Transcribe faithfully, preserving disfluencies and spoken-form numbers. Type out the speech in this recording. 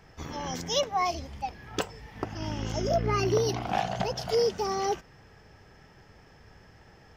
Di balita. Di balit. Let's eat that.